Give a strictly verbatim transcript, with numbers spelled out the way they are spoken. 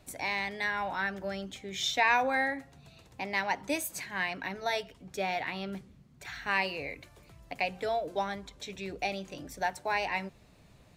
And now I'm going to shower. And now at this time, I'm like dead. I am tired. Like I don't want to do anything. So that's why I'm